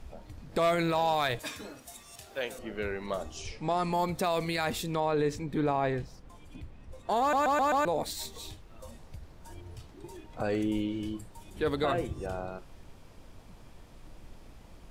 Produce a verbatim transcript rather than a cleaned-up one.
Don't lie. Thank you very much. My mom told me I should not listen to liars. I lost. I... You have a gun? I, uh...